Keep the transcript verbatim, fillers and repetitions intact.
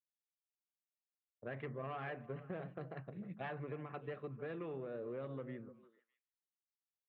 راكب اه قاعد قاعد من غير ما حد ياخد باله و- ويلا بينا.